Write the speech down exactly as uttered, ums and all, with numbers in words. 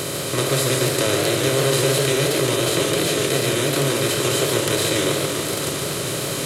Ma questi dettagli devono essere spiegati in modo semplice e diventano un discorso complessivo.